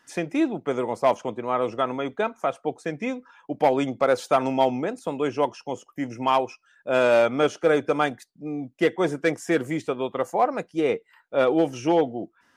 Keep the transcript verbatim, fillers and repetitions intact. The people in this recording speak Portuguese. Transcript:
sentido o Pedro Gonçalves continuar a jogar no meio-campo, faz pouco sentido. O Paulinho parece estar num mau momento, são dois jogos consecutivos maus, uh, mas creio também que, que a coisa tem que ser vista de outra forma, que é, uh, houve jogo